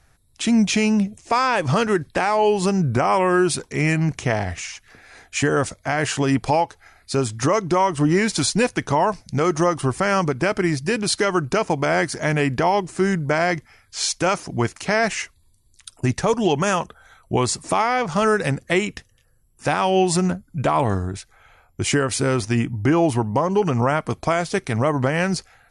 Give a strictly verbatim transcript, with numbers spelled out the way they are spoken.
Ching ching, five hundred thousand dollars in cash. Sheriff Ashley Polk says drug dogs were used to sniff the car. No drugs were found, but deputies did discover duffel bags and a dog food bag stuffed with cash. The total amount was five hundred eight thousand dollars. The sheriff says the bills were bundled and wrapped with plastic and rubber bands.